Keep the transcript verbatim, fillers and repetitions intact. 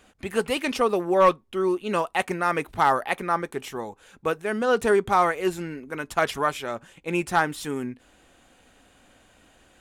because they control the world through, you know, economic power, economic control. But their military power isn't going to touch Russia anytime soon.